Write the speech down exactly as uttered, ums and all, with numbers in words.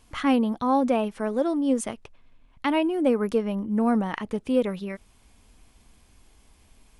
pining all day for a little music, and I knew they were giving Norma at the theater here.